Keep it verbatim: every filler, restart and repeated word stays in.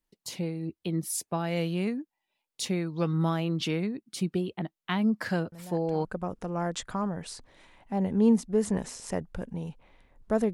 to inspire you, to remind you, to be an anchor for... Talk about the large commerce, and it means business, said Putney. Brother